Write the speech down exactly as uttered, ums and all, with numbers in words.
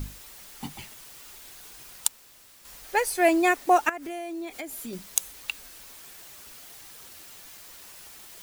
Fesre nyakpɔ aɖee nye esi.